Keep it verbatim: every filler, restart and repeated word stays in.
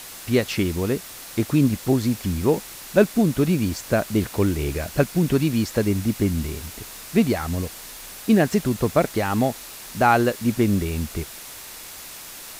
piacevole e quindi positivo dal punto di vista del collega, dal punto di vista del dipendente. Vediamolo. Innanzitutto partiamo dal dipendente.